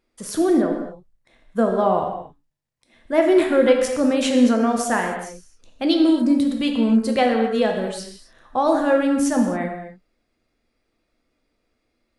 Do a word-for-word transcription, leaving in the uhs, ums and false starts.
The swindle. The law. Levin heard exclamations on all sides, and he moved into the big room together with the others, all hurrying somewhere.